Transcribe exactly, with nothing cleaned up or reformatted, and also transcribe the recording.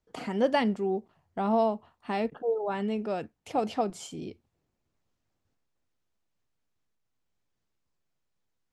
弹的弹珠，然后还可以玩那个跳跳棋。